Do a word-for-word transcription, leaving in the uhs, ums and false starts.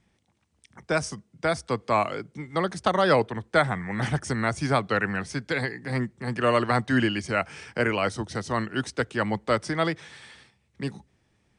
Tässä, tässä tota, ne on oikeastaan rajautunut tähän mun nähdäkseni nämä sisältöerimieliset. Sitten henkilöillä oli vähän tyylillisiä erilaisuuksia, se on yksi tekijä, mutta että siinä oli niin kuin